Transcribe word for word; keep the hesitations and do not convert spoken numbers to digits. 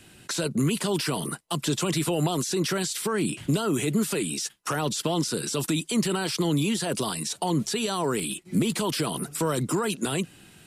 At Meiklejohn, up to twenty-four months interest-free, no hidden fees. Proud sponsors of the international news headlines on T R E. Meiklejohn for a great night